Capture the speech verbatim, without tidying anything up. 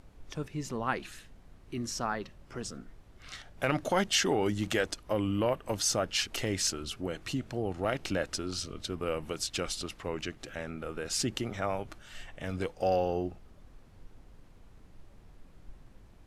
of his life inside prison. And I'm quite sure you get a lot of such cases where people write letters to the Wits Justice Project and they're seeking help, and they're all